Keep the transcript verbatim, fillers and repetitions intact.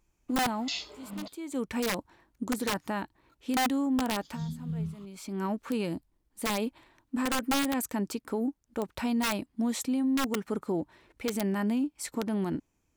उनाव जिस्निथि जौथायाव गुजरातआ हिन्दू माराठा साम्रायजोनि सिङाव फैयो, जाय भारतनि राजखान्थिखौ दबथायनाय मुस्लिम मुगलफोरखौ फेजेननानै सिख'दोंमोन।